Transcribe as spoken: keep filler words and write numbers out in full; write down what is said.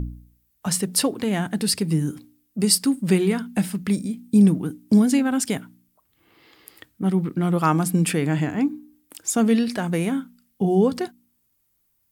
Og step to, det er, at du skal vide, hvis du vælger at forblive i nuet, uanset hvad der sker, når du, når du rammer sådan en trigger her, ikke? Så vil der være otte